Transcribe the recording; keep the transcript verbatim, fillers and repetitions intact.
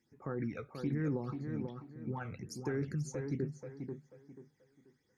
Party of Peter Lawson won its third consecutive